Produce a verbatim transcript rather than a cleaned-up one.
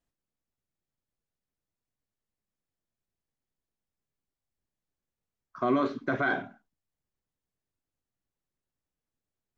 خلاص اتفقنا.